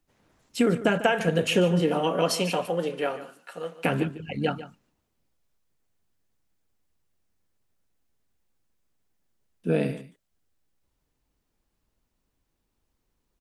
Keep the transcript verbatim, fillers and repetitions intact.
就是单单纯的吃东西，然后然后欣赏风景这样的，可能感觉不太一样。对。